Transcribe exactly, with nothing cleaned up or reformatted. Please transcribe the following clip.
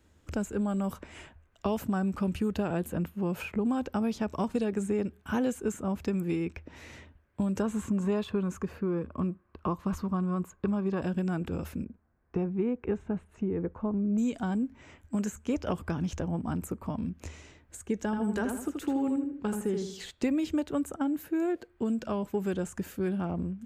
das immer noch auf meinem Computer als Entwurf schlummert, aber ich habe auch wieder gesehen, alles ist auf dem Weg. Und das ist ein sehr schönes Gefühl und auch was, woran wir uns immer wieder erinnern dürfen. Der Weg ist das Ziel. Wir kommen nie an und es geht auch gar nicht darum, anzukommen. Es geht darum, das, das zu tun, was sich stimmig mit uns anfühlt und auch, wo wir das Gefühl haben,